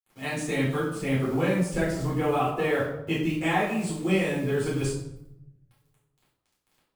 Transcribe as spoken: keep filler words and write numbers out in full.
and Stanford. Stanford wins. Texas would go out there. If the Aggies win, there's a dis-